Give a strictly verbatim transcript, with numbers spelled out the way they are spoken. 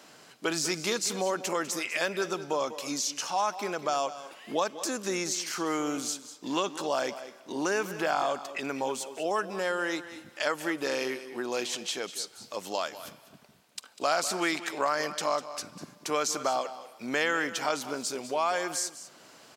But as he gets more towards the end of the book, he's talking about what do these truths look like lived out in the most ordinary, everyday relationships of life. Last week, Ryan talked to us about marriage, husbands and wives.